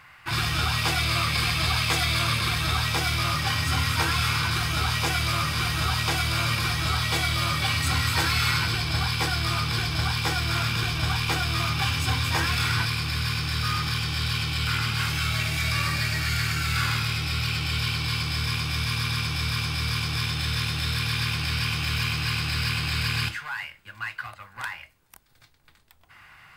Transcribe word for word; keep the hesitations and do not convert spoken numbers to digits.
Cause a riot.